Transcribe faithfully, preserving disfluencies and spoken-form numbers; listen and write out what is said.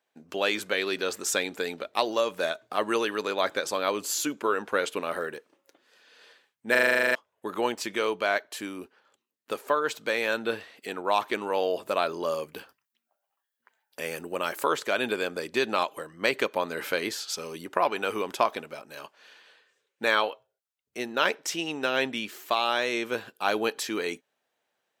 Blaze Bayley does the same thing, but I love that. I really, really like that song. I was super impressed when I heard it. Now, we're going to go back to the first band in rock and roll that I loved. And when I first got into them, they did not wear makeup on their face, so you probably know who I'm talking about now. Now, in nineteen ninety-five, I went to a